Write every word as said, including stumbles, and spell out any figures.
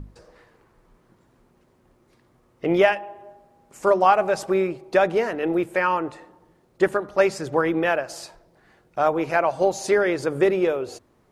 And yet, for a lot of us, we dug in and we found different places where he met us. Uh, we had a whole series of videos